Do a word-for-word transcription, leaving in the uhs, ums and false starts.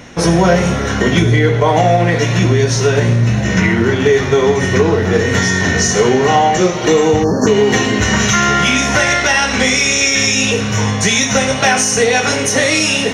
away when you hear born in the U S A, you relive those glory days so long ago. You think about me, do you think about seventeen?